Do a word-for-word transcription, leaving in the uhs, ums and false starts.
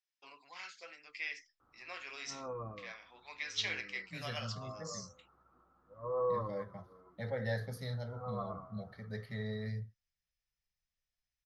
Uno como, ah, está lindo que es. Dice, no, yo lo hice. Oh. Queda mejor, como que es chévere que, que uno haga las cosas. Oh. Epa, epa. Epa, ya después tienes algo como, como que, de que